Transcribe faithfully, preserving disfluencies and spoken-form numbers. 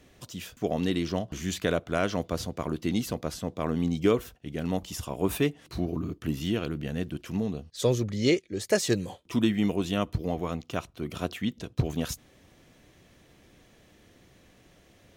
pour emmener les gens jusqu'à la plage, en passant par le tennis, en passant par le mini-golf, également qui sera refait pour le plaisir et le bien-être de tout le monde. Sans oublier le stationnement. Tous les Wimerosiens pourront avoir une carte gratuite pour venir